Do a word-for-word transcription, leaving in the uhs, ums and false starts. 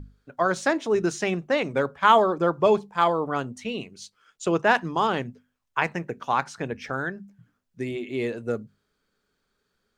are essentially the same thing. They're power. They're both power run teams. So with that in mind, I think the clock's going to churn. The the